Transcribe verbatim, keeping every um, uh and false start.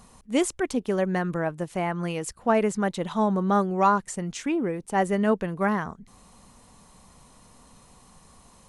This particular member of the family is quite as much at home among rocks and tree roots as in open ground.